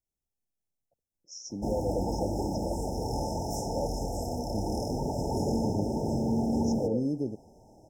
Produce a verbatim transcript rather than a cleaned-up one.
İyi dedim.